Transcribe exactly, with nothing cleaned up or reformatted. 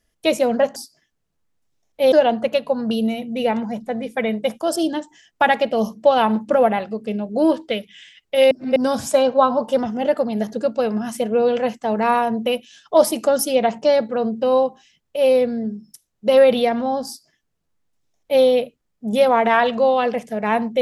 que sea un restaurante que combine, digamos, estas diferentes cocinas para que todos podamos probar algo que nos guste. Eh, no sé, Juanjo, ¿qué más me recomiendas tú que podemos hacer luego del restaurante? O si consideras que de pronto em, deberíamos eh, llevar algo al restaurante